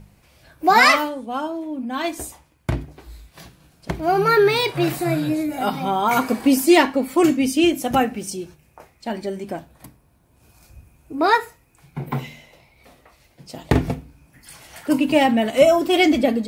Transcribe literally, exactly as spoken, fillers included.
Wow wow nice. मम्मा मैं PC. हाँ aku PC aku full PC सबाई पीसी. चल जल्दी कर बस चल क्योंकि क्या है मैं ए उधर रहने जग